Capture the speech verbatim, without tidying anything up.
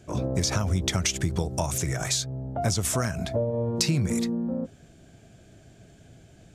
is how he touched people off the ice, as a friend, teammate,